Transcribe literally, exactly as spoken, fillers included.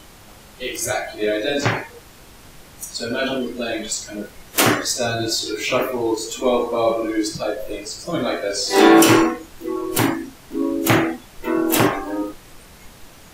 exactly identical. So imagine we're playing just kind of standard sort of shuffles, twelve bar blues type things, something like this.